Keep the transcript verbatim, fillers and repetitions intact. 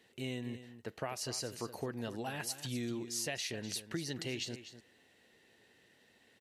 in the process of recording the last few sessions, presentations.